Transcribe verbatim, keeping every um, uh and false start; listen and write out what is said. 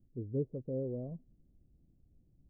Was this a farewell?